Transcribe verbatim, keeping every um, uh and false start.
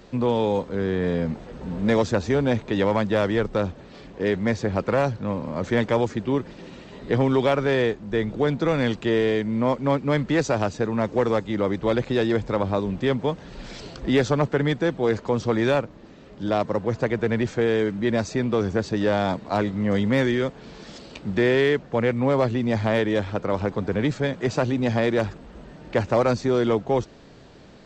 Eh, negociaciones que llevaban ya abiertas eh, meses atrás, ¿no? Al fin y al cabo Fitur es un lugar de, de encuentro en el que no, no, no empiezas a hacer un acuerdo aquí, lo habitual es que ya lleves trabajado un tiempo y eso nos permite pues consolidar la propuesta que Tenerife viene haciendo desde hace ya año y medio de poner nuevas líneas aéreas a trabajar con Tenerife, esas líneas aéreas que hasta ahora han sido de low cost